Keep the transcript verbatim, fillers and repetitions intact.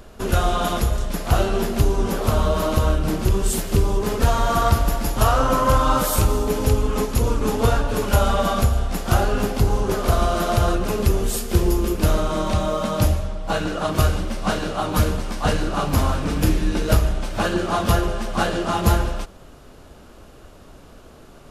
Al-amal, al-amal.